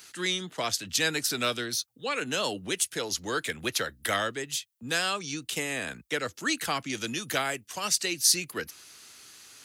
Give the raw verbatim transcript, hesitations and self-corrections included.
Dream, Prostagenics, and others. Want to know which pills work and which are garbage? Now you can. Get a free copy of the new guide, Prostate Secret.